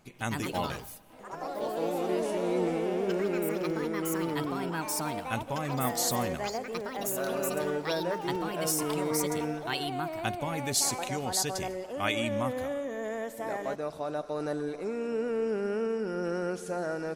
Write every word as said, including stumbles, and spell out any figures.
and, and the, the olive. And by Mount Sinai. And by Mount Sinai. And by Mount Sinai. And by this secure city, that is. Makkah. And by this secure city, that is. Makkah.